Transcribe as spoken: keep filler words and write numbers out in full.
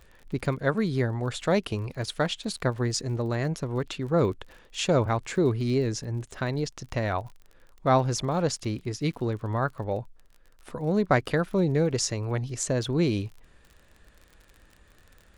become every year more striking as fresh discoveries in the lands of which he wrote show how true he is in the tiniest detail, while his modesty is equally remarkable, for only by carefully noticing when he says we,